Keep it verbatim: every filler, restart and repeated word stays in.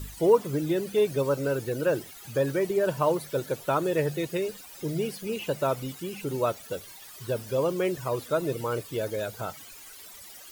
Fort William के governor general Belvedere house Calcutta में रहते थे उन्नीसवीं शताब्दी की शुरुआत तक, जब गवर्नमेंट हाउस का निर्माण किया गया था।